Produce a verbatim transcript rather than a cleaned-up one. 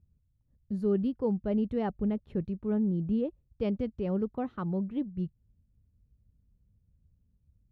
যদি কোম্পানীটোৱে আপোনাক ক্ষতিপূৰণ নিদিয়ে তেন্তে তেওঁলোকৰ সামগ্ৰী বিক্ৰী